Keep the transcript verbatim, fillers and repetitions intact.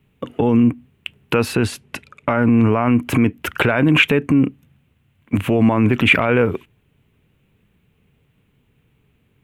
Und das ist ein Land mit kleinen Städten, wo man wirklich alle